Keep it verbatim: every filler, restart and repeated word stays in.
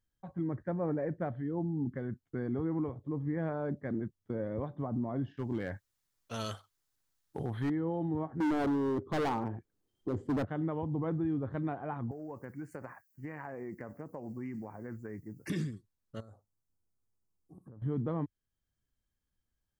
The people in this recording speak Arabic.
رحت المكتبة ولقيتها في يوم كانت اليوم اللي رحت له فيها كانت رحت بعد مواعيد الشغل يعني. اه. وفي يوم رحنا القلعة، بس دخلنا برضه بدري ودخلنا القلعة جوه، كانت لسه تحت فيها، كان فيها توضيب وحاجات زي كده. اه. كان في قدامها